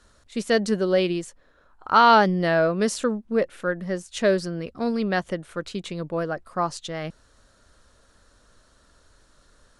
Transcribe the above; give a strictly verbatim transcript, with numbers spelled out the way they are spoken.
She said to the ladies, "Ah, no, Mister Whitford has chosen the only method for teaching a boy like Crossjay."